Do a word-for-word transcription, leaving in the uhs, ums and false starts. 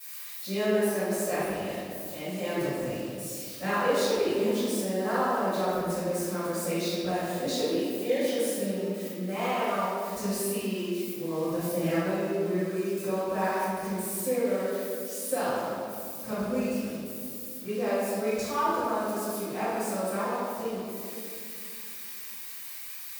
Jim is going to second and handle things. Now, it should be interesting, and I don't want to jump into this conversation, but it should be interesting now to see, will the family really go back and consider selling completely? Because we talked about this a few episodes. I don't think